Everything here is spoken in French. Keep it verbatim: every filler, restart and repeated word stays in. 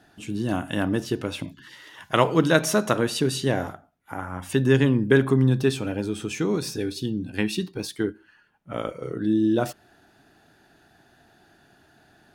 Tu dis un et un métier passion. Alors au-delà de ça, tu as réussi aussi à à fédérer une belle communauté sur les réseaux sociaux. C'est aussi une réussite parce que, heu, la